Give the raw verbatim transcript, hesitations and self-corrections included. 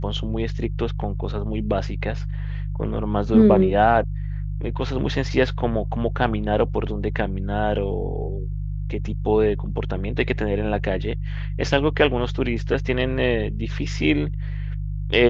Japón son muy estrictos con cosas muy básicas, con normas de Mm, urbanidad, eh, cosas muy sencillas como cómo caminar o por dónde caminar o qué tipo de comportamiento hay que tener en la calle. Es algo que algunos turistas tienen eh, difícil